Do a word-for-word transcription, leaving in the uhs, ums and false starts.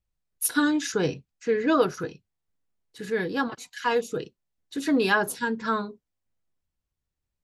掺水是热水，就是要么是开水，就是你要掺汤。